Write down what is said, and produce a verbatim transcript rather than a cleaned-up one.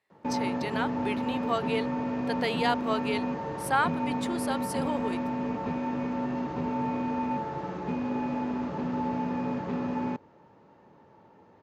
छै, जेना बिढ़नी भ’ गेल, ततैया भ’ गेल, साँप बिच्छू सभ सेहो होइत।